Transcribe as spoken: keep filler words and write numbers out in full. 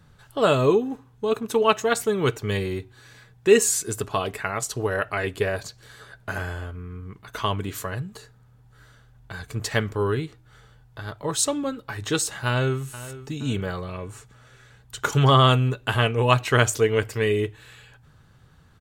Hello, welcome to Watch Wrestling With Me. This is the podcast where I get um, a comedy friend, a contemporary, uh, or someone I just have the email of to come on and watch wrestling with me.